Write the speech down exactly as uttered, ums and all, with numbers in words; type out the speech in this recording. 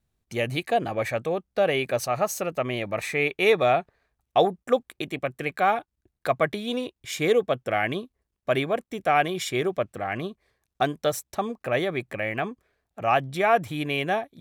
नवत्यधिकनवशतोत्तरैकसहस्रतमे वर्षे एव औट्लुक् इति पत्रिका कपटीनि शेरुपत्राणि, परिवर्तितानि शेरुपत्राणि, अन्तःस्थं क्रयविक्रयणं, राज्याधीनेन